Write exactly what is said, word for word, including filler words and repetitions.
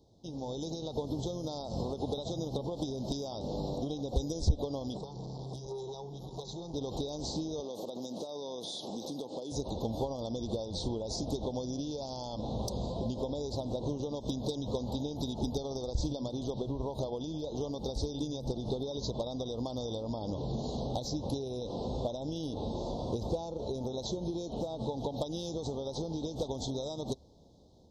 Él es de la construcción de una recuperación de nuestra propia identidad, de una independencia económica y de la unificación de lo que han sido los fragmentados distintos países que conforman la América del Sur. Así que, como diría Nicomedes de Santa Cruz, yo no pinté mi continente ni pinté verde Brasil, amarillo Perú, roja Bolivia, yo no tracé líneas territoriales separando al hermano del hermano. Así que para mí estar en relación directa con compañeros, en relación directa con ciudadanos que